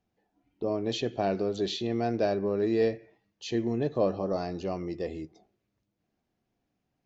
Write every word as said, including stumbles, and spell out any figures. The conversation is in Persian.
دانش پردازشی من درباره چگونه کارها را انجام میدهید